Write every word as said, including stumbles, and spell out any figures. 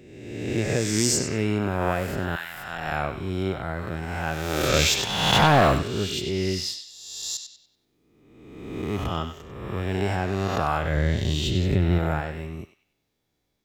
Recently, my wife and I, we are going to have a first child, which is, um, we're going to be having a daughter, and she's going to be arriving